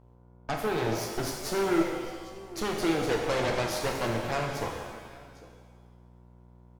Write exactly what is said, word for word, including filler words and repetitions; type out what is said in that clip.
My thing is, there's two, two teams here playing against stuff on the counter.